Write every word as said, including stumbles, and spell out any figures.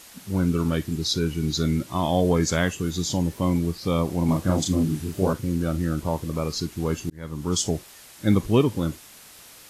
when they're making decisions. And I always actually was just on the phone with uh, one of my council members before I came down here and talking about a situation we have in Bristol and the political imp-